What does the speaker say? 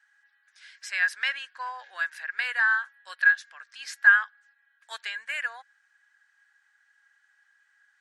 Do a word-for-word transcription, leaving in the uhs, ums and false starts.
Seas médico o enfermera o transportista o tendero